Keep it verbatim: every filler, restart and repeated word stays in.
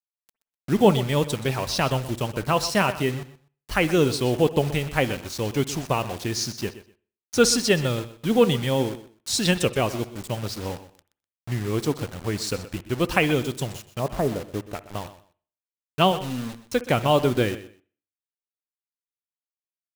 如果你没有准备好夏冬服装，等到夏天太热的时候或冬天太冷的时候，就会触发某些事件。这事件呢，如果你没有事先准备好这个服装的时候，女儿就可能会生病，如果太热就中暑，然后太冷就感冒。然后、嗯、这感冒对不对？